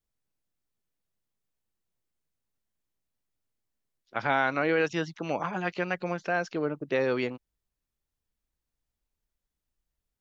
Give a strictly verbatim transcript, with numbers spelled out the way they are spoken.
Ajá, no, yo hubiera sido así como, hola, ¿qué onda? ¿Cómo estás? Qué bueno que te ha ido bien.